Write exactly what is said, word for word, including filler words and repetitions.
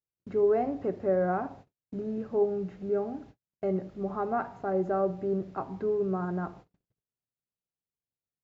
Joan Pereira, Lee Hoon Leong and Muhamad Faisal Bin Abdul Manap